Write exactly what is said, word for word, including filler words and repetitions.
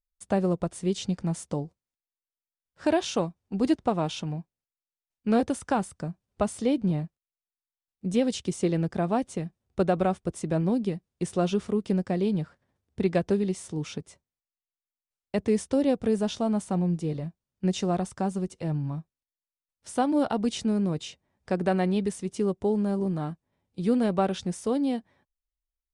ставила подсвечник на стол. Хорошо, будет по-вашему. Но это сказка, последняя. Девочки сели на кровати, подобрав под себя ноги и сложив руки на коленях, приготовились слушать. Эта история произошла на самом деле, начала рассказывать Эмма. В самую обычную ночь, когда на небе светила полная луна, юная барышня Соня